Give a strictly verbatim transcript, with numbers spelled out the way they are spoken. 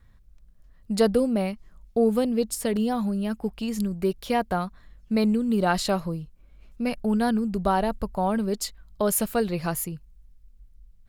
ਜਦੋਂ ਮੈਂ ਓਵਨ ਵਿੱਚ ਸੜੀਆਂ ਹੋਈਆਂ ਕੂਕੀਜ਼ ਨੂੰ ਦੇਖਿਆ ਤਾਂ ਮੈਨੂੰ ਨਿਰਾਸ਼ਾ ਹੋਈ। ਮੈਂ ਉਨ੍ਹਾਂ ਨੂੰ ਦੁਬਾਰਾ ਪਕਾਉਣ ਵਿੱਚ ਅਸਫ਼ਲ ਰਿਹਾ ਸੀ।